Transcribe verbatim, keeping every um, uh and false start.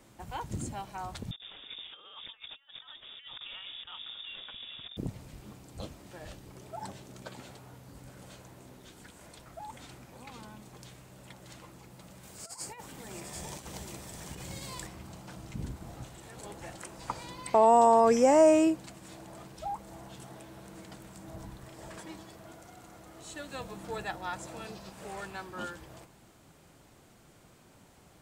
D'accord, so how? Oh, yay! She'll go before that last one, before number